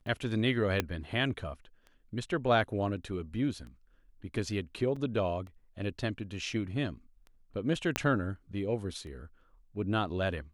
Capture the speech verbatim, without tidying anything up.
After the Negro had been handcuffed, Mister Black wanted to abuse him because he had killed the dog and attempted to shoot him. But Mister Turner, the overseer, would not let him.